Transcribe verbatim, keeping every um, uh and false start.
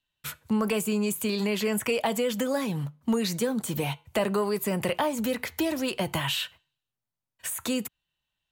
В магазине стильной женской одежды «Лайм». Мы ждем тебя. Торговый центр «Айсберг», первый этаж. Скидки